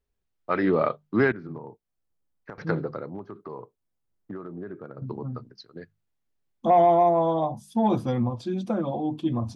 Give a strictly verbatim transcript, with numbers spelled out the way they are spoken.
あるいはウェールズのキャピタルだからもうちょっといろいろ見れるかなと思ったんですよね。ああ、そうですね。街自体は大きい街